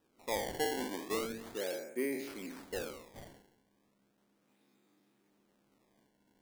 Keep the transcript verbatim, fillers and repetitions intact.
Convivência digital.